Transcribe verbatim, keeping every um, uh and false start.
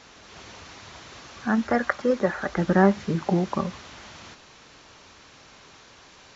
антарктида фотографии гугл